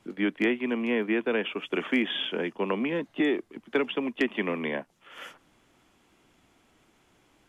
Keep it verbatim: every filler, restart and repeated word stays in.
διότι έγινε μια ιδιαίτερα εσωστρεφής οικονομία και, επιτρέψτε μου, και κοινωνία.